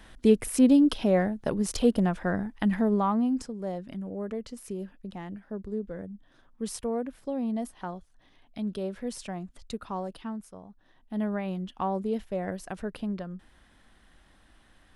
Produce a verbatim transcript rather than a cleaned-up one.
The exceeding care that was taken of her, and her longing to live in order to see again her bluebird, restored Florina's health and gave her strength to call a council and arrange all the affairs of her kingdom.